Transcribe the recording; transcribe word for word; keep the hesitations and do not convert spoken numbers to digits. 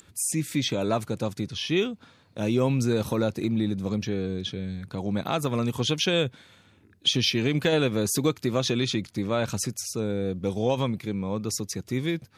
ספציפי שעליו כתבתי את השיר. היום זה יכול להתאים לי לדברים ש... שקרו מאז, אבל אני חושב ש... ששירים כאלה וסוג הכתיבה שלי, שהיא כתיבה יחסית ברוב המקרים מאוד אסוציאטיבית,